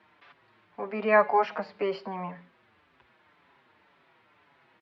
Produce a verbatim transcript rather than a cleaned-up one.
убери окошко с песнями